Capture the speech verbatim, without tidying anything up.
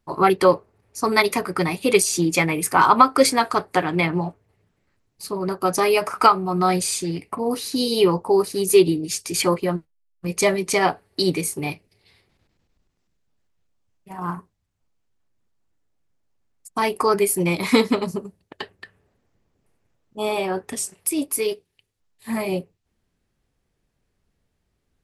割とそんなに高くないヘルシーじゃないですか。甘くしなかったらね、もう、そう、なんか罪悪感もないし、コーヒーをコーヒーゼリーにして消費はめちゃめちゃいいですね。いやー、最高ですね。ねえ、私、ついつい、はい。